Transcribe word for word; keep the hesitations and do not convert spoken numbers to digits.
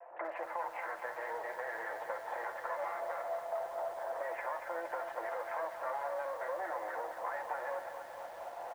Mission fortschrittlich gegen die Aliens erzielt, Commander. Ich hoffe, dass Ihre fortdauernden Bemühungen weiterhin